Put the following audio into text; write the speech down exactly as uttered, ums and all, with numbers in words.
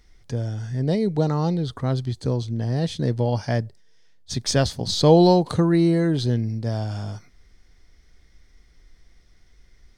Uh, and they went on as Crosby, Stills, and Nash, and they've all had successful solo careers, and uh,